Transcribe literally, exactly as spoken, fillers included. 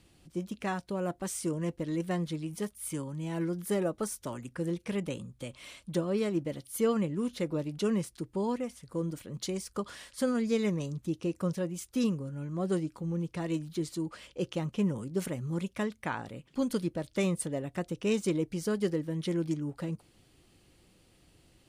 dedicato alla passione per l'evangelizzazione e allo zelo apostolico del credente. Gioia, liberazione, luce, guarigione e stupore, secondo Francesco, sono gli elementi che contraddistinguono il modo di comunicare di Gesù e che anche noi dovremmo ricalcare. Punto di partenza della catechesi è l'episodio del Vangelo di Luca in